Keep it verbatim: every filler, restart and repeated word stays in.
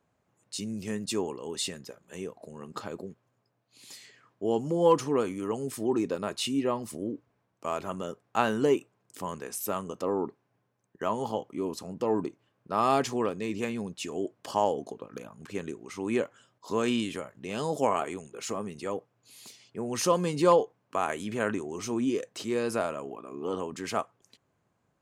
今天旧楼现在没有工人开工。我摸出了羽绒服里的那七张符，把它们按类放在三个兜里，然后又从兜里拿出了那天用酒泡过的两片柳树叶和一卷年画用的双面胶，用双面胶把一片柳树叶贴在了我的额头之上。